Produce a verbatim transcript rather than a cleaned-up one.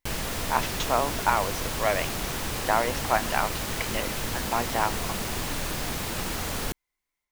After twelve hours of rowing, Darius climbed out of the canoe and lied down on